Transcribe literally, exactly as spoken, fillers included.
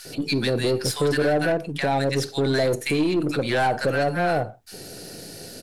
मैं देख सोच रहा था कि क्या मेरी स्कूल लाइफ थी, मतलब याद कर रहा था।